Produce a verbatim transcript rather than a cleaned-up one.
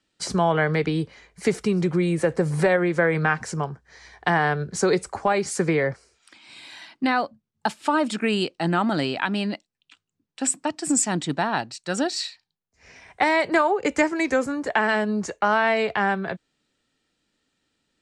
smaller, maybe fifteen degrees at the very, very maximum. Um, so it's quite severe. Now, a five degree anomaly, I mean, does, that doesn't sound too bad, does it? Uh, no, it definitely doesn't. And I am